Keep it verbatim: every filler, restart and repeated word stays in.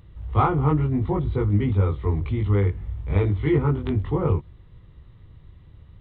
five hundred forty-seven meters from Kitwe and three hundred twelve